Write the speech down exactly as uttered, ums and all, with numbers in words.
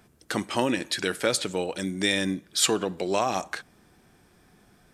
component to their festival and then sort of block